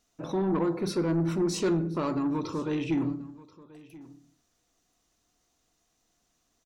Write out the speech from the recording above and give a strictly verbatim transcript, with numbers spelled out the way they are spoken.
apprendre que cela ne fonctionne pas dans votre région.